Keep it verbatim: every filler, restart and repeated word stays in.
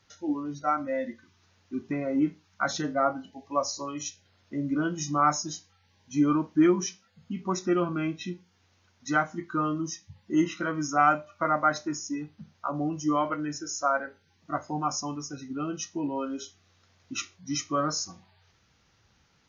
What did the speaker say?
colônias da América. Eu tenho aí a chegada de populações em grandes massas de europeus e, posteriormente, de africanos escravizados para abastecer a mão de obra necessária para a formação dessas grandes colônias de exploração.